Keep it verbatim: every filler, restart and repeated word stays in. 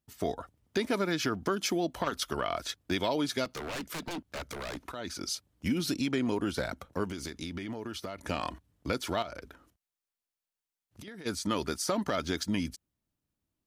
four. Think of it as your virtual parts garage. They've always got the right fitment at the right prices. Use the eBay Motors app or visit ebay motors dot com. Let's ride. Gearheads know that some projects need